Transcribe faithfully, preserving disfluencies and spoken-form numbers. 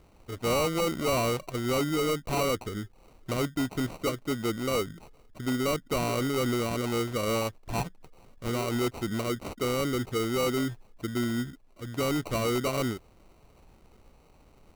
If I were why a regular policy might be constructed with legs to be let down when the animals are packed, and on which it might stand until ready to be again carried on it.